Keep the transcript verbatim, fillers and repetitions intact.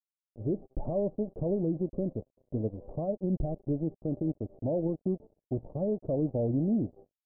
This powerful color laser printer delivers high-impact business printing for small work groups with higher color volume needs.